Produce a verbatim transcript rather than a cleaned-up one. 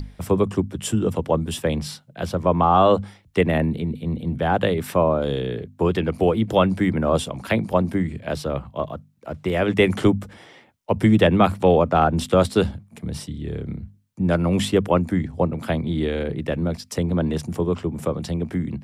fodboldklub betyder for Brøndbys fans. Altså, hvor meget den er en, en, en hverdag for øh, både dem, der bor i Brøndby, men også omkring Brøndby. Altså, og, og, og det er vel den klub og by i Danmark, hvor der er den største, kan man sige, øh, når nogen siger Brøndby rundt omkring i, øh, i Danmark, så tænker man næsten fodboldklubben, før man tænker byen.